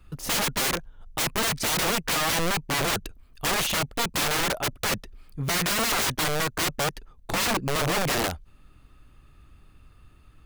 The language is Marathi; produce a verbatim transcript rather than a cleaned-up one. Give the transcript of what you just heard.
चला तर आपल्या चारही काळांना पाहत आणि शेपटी पायावर आपटत वेगाने वाटांना कापत खोल निघून गेला.